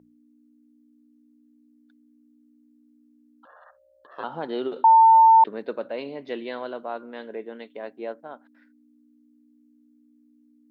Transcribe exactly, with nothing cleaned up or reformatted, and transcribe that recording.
हाँ हाँ जरूर। तुम्हें तो पता ही है जलियांवाला बाग में अंग्रेजों ने क्या किया था।